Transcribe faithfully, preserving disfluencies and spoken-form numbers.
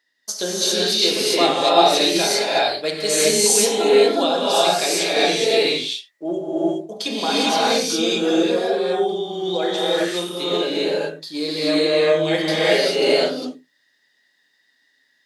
bastante tempo. Vai ter cinquenta anos sem cair diferente. O, o, o que mais me engana é o Lord Fronteira, que ele é um arquiteto